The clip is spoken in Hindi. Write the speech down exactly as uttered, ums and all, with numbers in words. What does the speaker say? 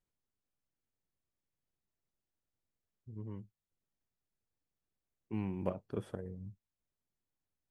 हम्म हम्म, बात तो सही है।